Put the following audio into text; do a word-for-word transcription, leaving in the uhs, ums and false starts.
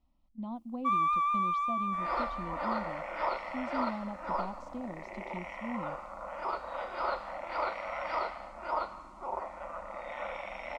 Not waiting to finish setting her kitchen in order, Susan ran up the back stairs to Keith's room.